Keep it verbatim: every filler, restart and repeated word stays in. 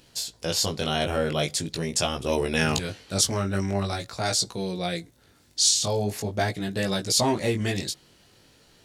That's something I had heard like two, three times over now. Yeah, that's one of them more like classical, like soulful back in the day. Like the song Eight Minutes.